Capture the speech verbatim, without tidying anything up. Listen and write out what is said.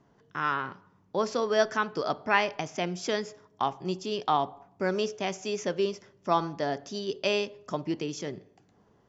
are also welcome to apply exemptions of niche or premise taxi service from the T A computation